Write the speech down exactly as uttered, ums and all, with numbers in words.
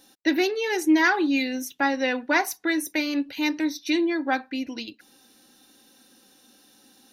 The venue is now used by the West Brisbane Panthers Junior Rugby League.